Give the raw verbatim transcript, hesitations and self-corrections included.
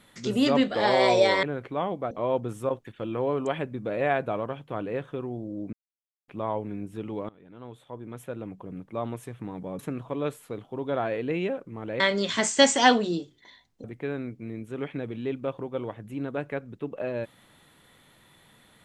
كبير بالظبط بيبقى اه، يعني. هنا نطلعوا بعد اه بالظبط، فاللي هو الواحد بيبقى قاعد على راحته على الاخر، ونطلعوا وننزلوا يعني انا واصحابي مثلا لما كنا بنطلع مصيف مع بعض، مثلا نخلص الخروجه العائليه مع العيله، يعني حساس قوي. بعد كده ننزلوا احنا بالليل بقى خروجه لوحدينا بقى، كانت بتبقى